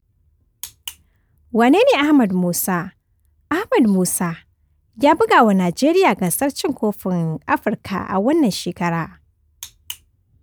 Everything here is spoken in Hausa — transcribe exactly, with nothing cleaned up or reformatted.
Wane ne Ahmad Musa? Ahmad Musa ya buga wa Najeriya gasar cin kofin Afirka a wannan shekara.